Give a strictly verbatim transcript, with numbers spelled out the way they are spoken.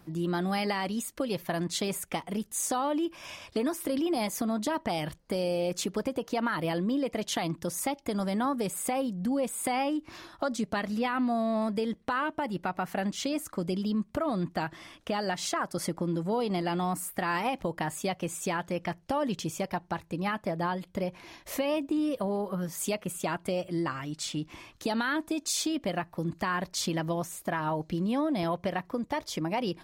di Manuela Rispoli e Francesca Rizzoli. Le nostre linee sono già aperte, ci potete chiamare al milletrecento sette nove nove sei due sei. Oggi parliamo del Papa, di Papa Francesco, dell'impronta che ha lasciato secondo voi nella nostra epoca, sia che siate cattolici, sia che apparteniate ad altre fedi o sia che siate laici. Chiamateci per raccontarci la vostra opinione o per raccontarci magari